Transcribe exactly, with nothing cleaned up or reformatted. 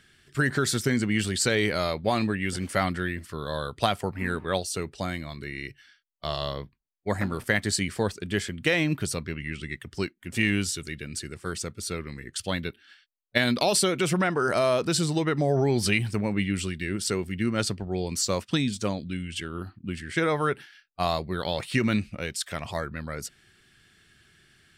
precursor things that we usually say. Uh, one, we're using Foundry for our platform here. We're also playing on the uh, Warhammer Fantasy fourth edition game, because some people usually get complete confused if they didn't see the first episode when we explained it. And also, just remember, uh, this is a little bit more rulesy than what we usually do. So if we do mess up a rule and stuff, please don't lose your lose your shit over it. Uh, we're all human. It's kind of hard to memorize.